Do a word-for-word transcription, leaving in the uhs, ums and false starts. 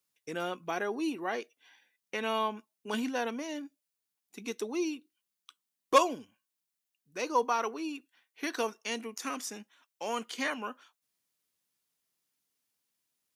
and uh, buy their weed, right? And um, when he let them in to get the weed, boom, they go buy the weed. Here comes Andrew Thompson on camera